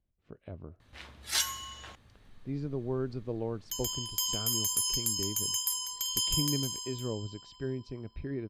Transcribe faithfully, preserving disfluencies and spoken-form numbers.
forever. These are the words of the Lord spoken to Samuel for King David. The kingdom of Israel was experiencing a period of